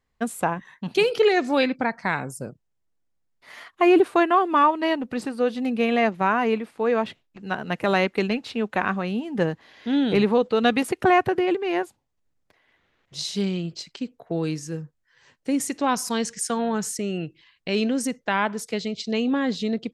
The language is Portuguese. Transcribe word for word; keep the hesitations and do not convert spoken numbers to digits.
Pensar. Quem que levou ele para casa? Aí ele foi normal, né? Não precisou de ninguém levar. Ele foi, eu acho que na, naquela época ele nem tinha o carro ainda. Ele Hum, voltou na bicicleta dele mesmo. gente, que coisa. Tem situações que são assim, é, inusitadas que a gente nem imagina que